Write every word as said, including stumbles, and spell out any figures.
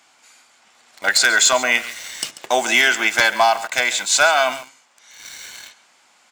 Like I said, there's so many, over the years we've had modifications. Some